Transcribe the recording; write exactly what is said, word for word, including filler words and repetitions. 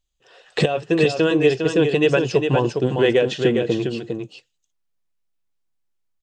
Kıyafetini değiştirmen gerekmesi mekaniği bence çok mantıklı ve gerçekçi bir mekanik.